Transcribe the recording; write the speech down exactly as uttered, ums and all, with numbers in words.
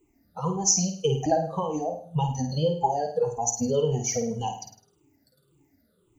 Aún así, el clan Hoyo mantendría el poder tras bastidores del shogunato.